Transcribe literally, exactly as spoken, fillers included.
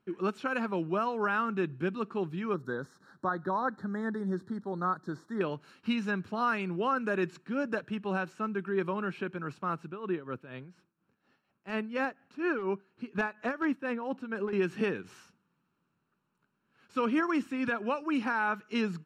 let's try to have a well-rounded biblical view of this. By God commanding his people not to steal, he's implying, one, that it's good that people have some degree of ownership and responsibility over things, and yet, two, he, that everything ultimately is his. So here we see that what we have is